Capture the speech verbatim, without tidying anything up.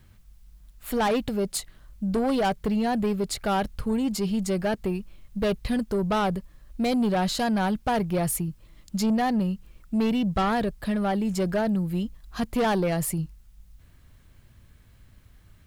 Flight ਵਿੱਚ ਦੋ ਯਾਤਰੀਆਂ ਦੇ ਵਿਚਕਾਰ ਥੋੜ੍ਹੀ ਜਿਹੀ ਜਗ੍ਹਾ 'ਤੇ ਬੈਠਣ ਤੋਂ ਬਾਅਦ ਮੈਂ ਨਿਰਾਸ਼ਾ ਨਾਲ ਭਰ ਗਿਆ ਸੀ ਜਿਨ੍ਹਾਂ ਨੇ ਮੇਰੀ ਬਾਂਹ ਰੱਖਣ ਵਾਲੀ ਜਗ੍ਹਾ ਨੂੰ ਵੀ ਹਥਿਆ ਲਿਆ ਸੀ।